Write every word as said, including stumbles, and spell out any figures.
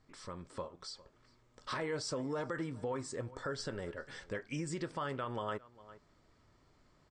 from folks. Hire a celebrity voice impersonator. They're easy to find online.